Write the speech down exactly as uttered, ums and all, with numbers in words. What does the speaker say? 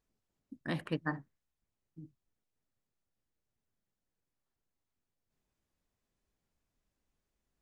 explicar.